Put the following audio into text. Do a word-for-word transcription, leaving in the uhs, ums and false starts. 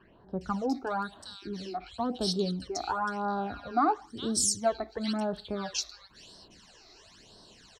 кому-то или на что-то деньги. А у нас, я так понимаю, что